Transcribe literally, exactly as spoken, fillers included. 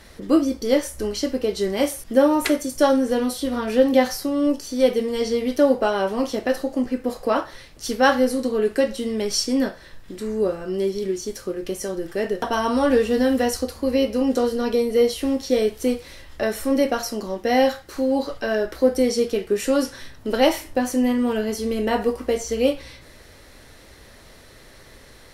Bobby Pierce, donc chez Pocket Jeunesse. Dans cette histoire, nous allons suivre un jeune garçon qui a déménagé huit ans auparavant, qui n'a pas trop compris pourquoi, qui va résoudre le code d'une machine, d'où à mon avis le titre Le casseur de code. Apparemment, le jeune homme va se retrouver donc dans une organisation qui a été euh, fondée par son grand-père pour euh, protéger quelque chose. Bref, personnellement, le résumé m'a beaucoup attirée.